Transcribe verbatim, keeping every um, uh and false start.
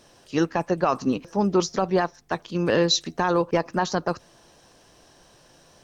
kilka tygodni. Fundusz Zdrowia w takim szpitalu jak nasz, no to